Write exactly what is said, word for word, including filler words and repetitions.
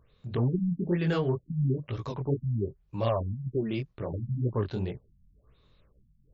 దొంగలింటికి వెళ్ళిన వస్తువులు దొరకకపోతుంది. మా అమ్మాయి పెళ్లి ప్రమాదంలో పడుతుంది.